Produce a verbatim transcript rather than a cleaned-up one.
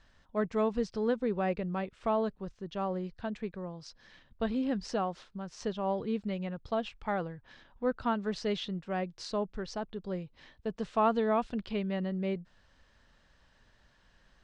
or drove his delivery wagon might frolic with the jolly country girls, but he himself must sit all evening in a plush parlour, where conversation dragged so perceptibly that the father often came in and made